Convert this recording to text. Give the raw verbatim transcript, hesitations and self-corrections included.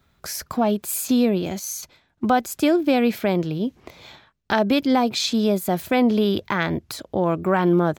quite serious, but still very friendly, a bit like she is a friendly aunt or grandmother.